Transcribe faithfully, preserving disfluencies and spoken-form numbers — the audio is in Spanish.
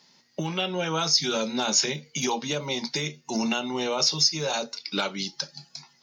Una nueva ciudad nace y obviamente una nueva sociedad la habita.